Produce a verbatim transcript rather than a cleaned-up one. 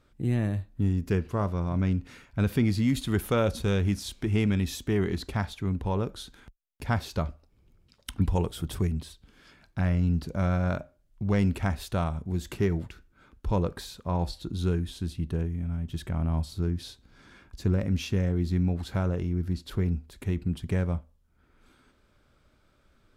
Yeah. Yeah, you did, brother. I mean, and the thing is, he used to refer to his him and his spirit as Castor and Pollux. Castor and Pollux were twins. And uh, when Castor was killed, Pollux asked Zeus, as you do, you know, just go and ask Zeus, to let him share his immortality with his twin to keep them together.